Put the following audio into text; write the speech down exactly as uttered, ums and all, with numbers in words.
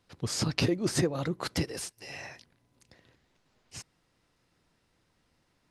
う酒癖悪くてですね。